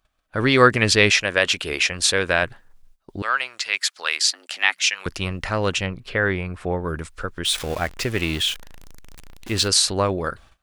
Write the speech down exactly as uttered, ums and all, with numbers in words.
a reorganization of education so that learning takes place in connection with the intelligent carrying forward of purposeful activities is a slower